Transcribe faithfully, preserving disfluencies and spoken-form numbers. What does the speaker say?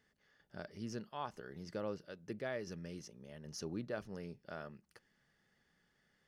Uh, he's an author, and he's got all this, uh, the guy is amazing, man. And so we definitely, um,